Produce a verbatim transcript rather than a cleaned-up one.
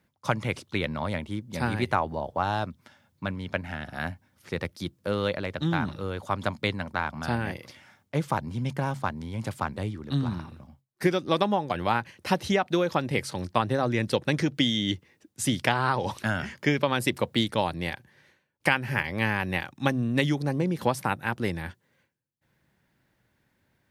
คอนเท็กซ์เปลี่ยนเนาะอย่างที่อย่างที่พี่เต่าบอกว่ามันมีปัญหาเศรษฐกิจเอ่ยอะไรต่างๆเอ่ยความจำเป็นต่างๆมาไอ้ฝันที่ไม่กล้าฝันนี้ยังจะฝันได้อยู่หรือเปล่าเนาะคือเราต้องมองก่อนว่าถ้าเทียบด้วยคอนเท็กซ์ของตอนที่เราเรียนจบนั่นคือปีสี่สิบเก้าอ่าคือประมาณสิบกว่าปีก่อนเนี่ยการหางานเนี่ยมันในยุคนั้นไม่มีคำว่าสตาร์ทอัพเลยนะ